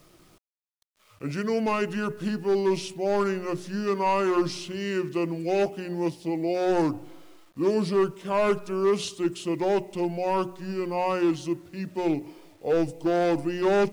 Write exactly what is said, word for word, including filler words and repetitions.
And you know, my dear people, this morning, if you and I are saved and walking with the Lord, those are characteristics that ought to mark you and I as the people of God. We ought